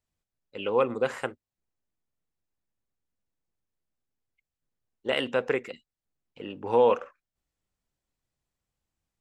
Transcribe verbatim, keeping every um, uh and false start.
اللي هو المدخن. لا البابريكا، البهار.